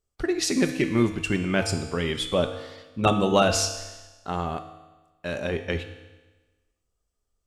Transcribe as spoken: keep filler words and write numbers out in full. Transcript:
pretty significant move between the Mets and the Braves, but nonetheless, uh, a, a